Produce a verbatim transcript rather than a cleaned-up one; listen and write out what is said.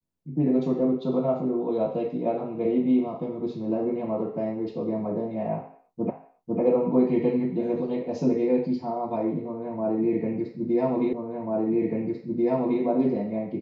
फिर देखो छोटे बच्चों को ना फिर वो हो जाता है कि यार हम गए भी वहाँ पे, हमें कुछ मिला भी नहीं, हमारा तो टाइम वेस्ट हो गया, मजा नहीं आया। बट बट अगर उनको एक रिटर्न गिफ्ट देंगे तो उन्हें ऐसा लगेगा कि हाँ भाई इन्होंने हमारे लिए रिटर्न गिफ्ट भी दिया, हम अगली हमारे लिए रिटर्न गिफ्ट भी दिया, हम अगली बार भी जाएंगे आंटी